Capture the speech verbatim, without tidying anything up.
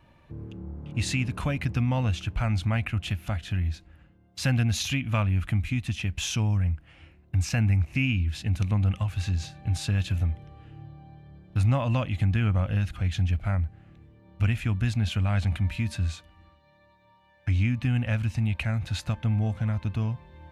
You see, the quake had demolished Japan's microchip factories, sending the street value of computer chips soaring and sending thieves into London offices in search of them. There's not a lot you can do about earthquakes in Japan, but if your business relies on computers, are you doing everything you can to stop them walking out the door?